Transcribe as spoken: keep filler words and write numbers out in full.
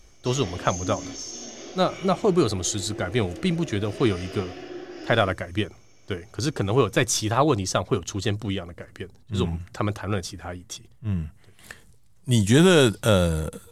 都是我们看不到的。那那会不会有什么实质改变？我并不觉得会有一个太大的改变，对。可是可能会有在其他问题上会有出现不一样的改变，就是我们他们谈论的其他议题。嗯，你觉得呃，